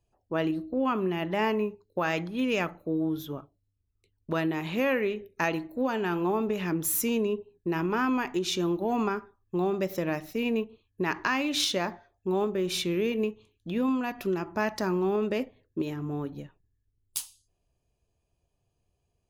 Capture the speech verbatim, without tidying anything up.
walikuwa mnadani kwa ajili ya kuuzwa. Bwana Heri alikuwa na ng'ombe hamsini na mama Ishengoma ng'ombe thelathini na Aisha ng'ombe ishirini, jumla tunapata ng'ombe mia moja.